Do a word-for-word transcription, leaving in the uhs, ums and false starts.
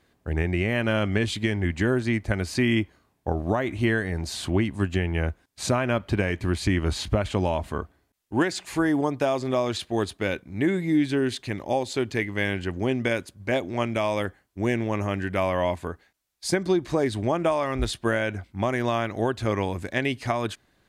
or in Indiana, Michigan, New Jersey, Tennessee, or right here in sweet Virginia, sign up today to receive a special offer. Risk-free one thousand dollars sports bet. New users can also take advantage of WynnBET's bet one dollar, win one hundred dollars offer. Simply place one dollar on the spread, money line, or total of any college